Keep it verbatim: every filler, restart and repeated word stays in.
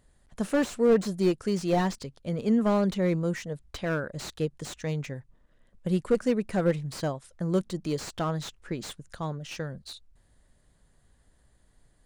At the first words of the ecclesiastic, an involuntary motion of terror escaped the stranger, but he quickly recovered himself and looked at the astonished priest with calm assurance.